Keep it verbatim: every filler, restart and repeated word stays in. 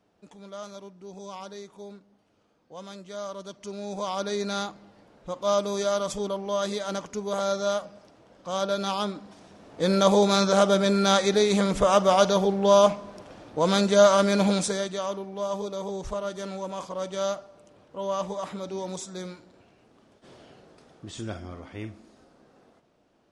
لا نرده عليكم ومن جاء رددتموه علينا. فقالوا يا رسول الله أنكتب هذا؟ قال نعم، إنه من ذهب منا إليهم فأبعده الله، ومن جاء منهم سيجعل الله له فرجا ومخرجا. رواه أحمد ومسلم. بسم الله الرحمن الرحيم.